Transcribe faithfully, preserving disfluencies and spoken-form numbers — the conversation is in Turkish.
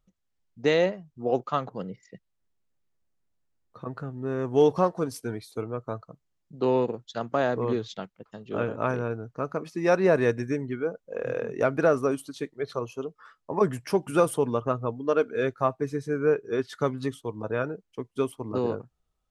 D. Volkan konisi. Kankam e, volkan konisi demek istiyorum ya kankam. Doğru. Sen bayağı Doğru. biliyorsun hakikaten Aynen aynen. coğrafyayı. aynen. Kankam işte yarı yarıya dediğim gibi e, Hı hı. yani biraz daha üste çekmeye çalışıyorum. Ama gü- çok güzel sorular kankam. Bunlar hep e, K P S S'de e, çıkabilecek sorular yani. Çok güzel sorular yani. Doğru.